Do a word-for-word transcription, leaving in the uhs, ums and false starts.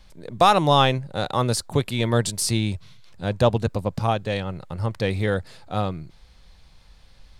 bottom line uh, on this quickie emergency uh, double dip of a pod day on, on hump day here, um,